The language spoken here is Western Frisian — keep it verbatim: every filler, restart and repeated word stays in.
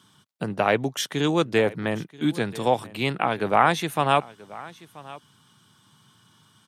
In deiboek skriuwe dêr't men út en troch gjin argewaasje fan hat.